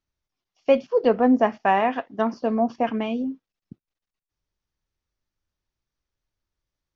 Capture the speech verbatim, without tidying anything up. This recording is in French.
Faites-vous de bonnes affaires dans ce Montfermeil?